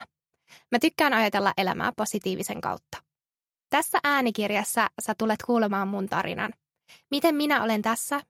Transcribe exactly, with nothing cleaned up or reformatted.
Mä tykkään ajatella elämää positiivisen kautta. Tässä äänikirjassa sä tulet kuulemaan mun tarinan. Miten minä olen tässä